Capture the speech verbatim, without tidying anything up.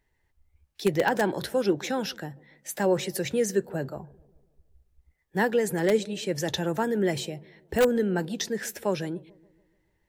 Kiedy Adam otworzył książkę, stało się coś niezwykłego. Nagle znaleźli się w zaczarowanym lesie, pełnym magicznych stworzeń,